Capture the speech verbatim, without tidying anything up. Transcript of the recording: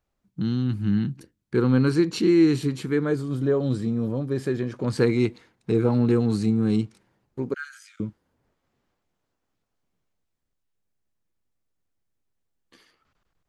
Uhum. Pelo menos a gente, a gente vê mais uns leãozinhos. Vamos ver se a gente consegue levar um leãozinho aí pro Brasil.